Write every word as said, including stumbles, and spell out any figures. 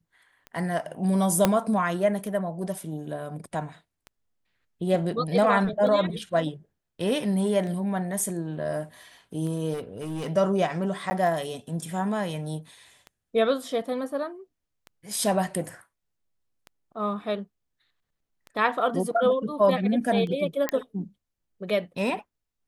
انا منظمات معينة كده موجودة في المجتمع، هي ب- ايه نوعا ما المنظمات رعب يعني؟ شوية. ايه ان هي اللي هم الناس اللي يقدروا يعملوا حاجة، يعني انت فاهمة يعني. بيعبدوا الشيطان مثلا؟ شبه كده. اه حلو. انت عارفه ارض الزيكولا وبرضه برضه فيها القادة حاجات ممكن خياليه كده تحفه. بتتحكم. بجد. ايه؟